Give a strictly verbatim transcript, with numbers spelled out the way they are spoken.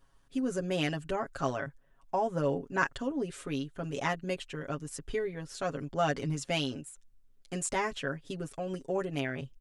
He was a man of dark color, although not totally free from the admixture of the superior southern blood in his veins. In stature, he was only ordinary,